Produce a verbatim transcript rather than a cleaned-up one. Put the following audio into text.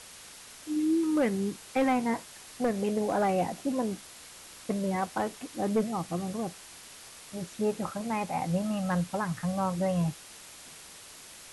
อืมเหมือนอะไรนะเหมือนเมนูอะไรอะที่มันเป็นเนื้อปะแล้วดึงออกแล้วมันก็แบบมีชีสอยู่ข้างในแต่อันนี้มีมันฝรั่งข้างนอกด้วยไง